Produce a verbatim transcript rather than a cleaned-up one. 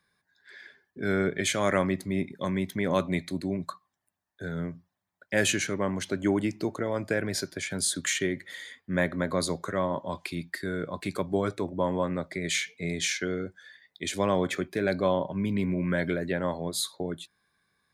és arra, amit mi, amit mi adni tudunk. Elsősorban most a gyógyítókra van természetesen szükség, meg, meg azokra, akik, akik a boltokban vannak, és, és, és valahogy, hogy tényleg a, a minimum meg legyen ahhoz, hogy